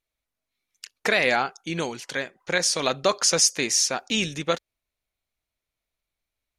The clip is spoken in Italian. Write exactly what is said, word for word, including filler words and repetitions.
Crea, inoltre, presso la Doxa stessa il dipartimento